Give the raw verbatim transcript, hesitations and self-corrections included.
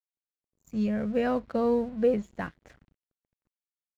See, here we'll go with that.